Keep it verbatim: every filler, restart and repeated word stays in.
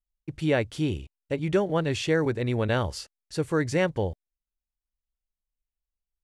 A P I key that you don't want to share with anyone else. So for example,